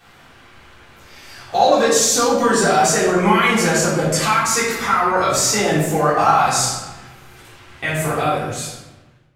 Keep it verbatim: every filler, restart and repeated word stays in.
All of it sobers us and reminds us of the toxic power of sin for us and for others.